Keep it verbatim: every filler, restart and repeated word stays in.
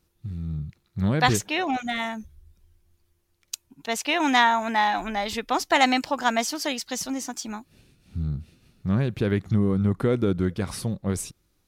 Mmh. Ouais, Parce beh qu'on a parce qu'on a on a on a, je pense, pas la même programmation sur l'expression des sentiments. Mmh. Ouais, et puis avec nos, nos codes de garçons aussi.